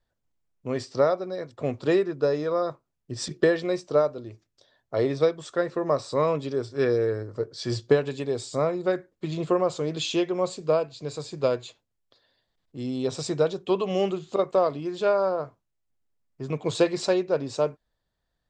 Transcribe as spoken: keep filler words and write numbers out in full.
numa estrada, né? Com trailer, daí ela ele se perde na estrada ali. Aí eles vai buscar informação, dire... é, vai- se perde a direção e vai pedir informação. Ele chega numa cidade, nessa cidade. E essa cidade, todo mundo tá, tá ali, eles já eles não conseguem sair dali, sabe?